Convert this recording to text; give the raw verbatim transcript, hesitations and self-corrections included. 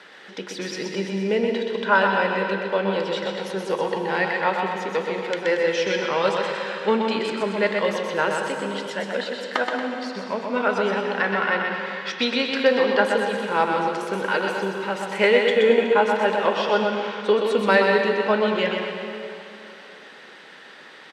Richtig süß. In diesem Mint total My Little Pony. Also ich glaube, das sind so Originalgrafik. Das sieht auf jeden Fall sehr, sehr schön aus. Und die ist komplett aus Plastik. Und ich zeige euch jetzt gerade, wenn ich das mal aufmache. Also hier habt einmal einen Spiegel drin und das sind die Farben. Also das sind alles so Pastelltöne. Passt halt auch schon so zu My Little Pony.